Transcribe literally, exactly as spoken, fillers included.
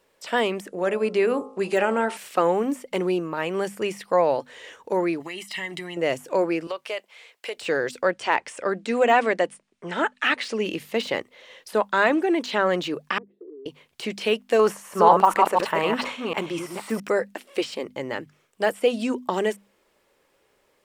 times, what do we do? We get on our phones and we mindlessly scroll, or we waste time doing this, or we look at pictures or texts or do whatever that's not actually efficient. So I'm going to challenge you actually to take those small pockets of time and be super efficient in them. Let's say you honestly